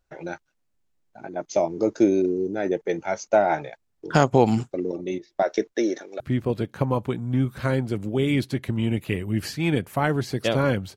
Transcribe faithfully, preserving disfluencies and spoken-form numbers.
นะอันดับสองก็คือน่าจะเป็นพาสต้าเนี่ยครับผมก็รวมมีสปาเกตตี้ทั้งหลาย People to come up with new kinds of ways to communicate. We've seen it five or six yeah. times.